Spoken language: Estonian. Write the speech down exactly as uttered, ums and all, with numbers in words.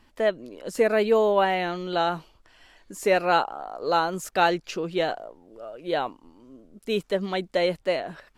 Siellä joella, siellä lanskalchu ja, ja tihte maita, että